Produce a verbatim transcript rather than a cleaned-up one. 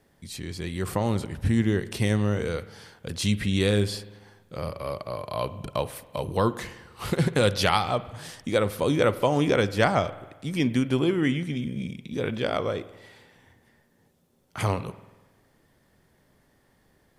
Your phone is a computer, a camera, a, a G P S, a, a, a, a work, a job. You got a phone. You got a phone. You got a job. You can do delivery. You can. You, you got a job. Like, I don't know.